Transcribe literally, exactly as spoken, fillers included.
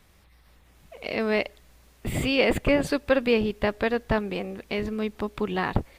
Eh, ve- sí, es que es súper viejita, pero también es muy popular.